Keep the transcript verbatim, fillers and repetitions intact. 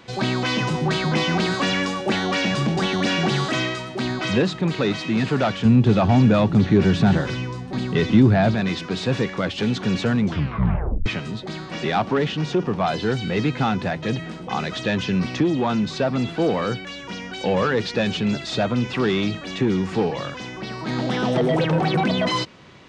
This completes the introduction to the Homebell Computer Center. If you have any specific questions concerning computers, the operations supervisor may be contacted on extension two one seven four or extension seven three two four.